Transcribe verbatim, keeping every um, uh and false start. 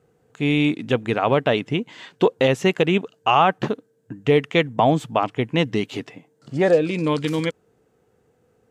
की जब गिरावट आई थी तो ऐसे करीब आठ डेड कैट बाउंस मार्केट ने देखे थे। ये रैली नौ दिनों में